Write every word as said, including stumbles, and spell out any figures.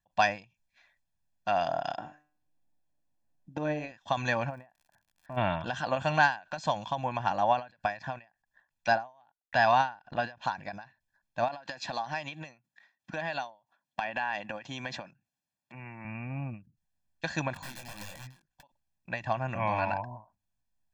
ไปเอ่อด้วยความเร็วเท่านี้แล้วรถข้างหน้าก็ส่งข้อมูลมาหาเราว่าเราจะไปเท่านี้แต่แล้วแต่ว่าเราจะผ่านกันนะแต่ว่าเราจะชะลอให้นิดนึงเพื่อให้เราไปได้โดยที่ไม่ชนอืมก็คือมันคุยกันหมดเลยในท้องถนนตรงนั้นอ่ะ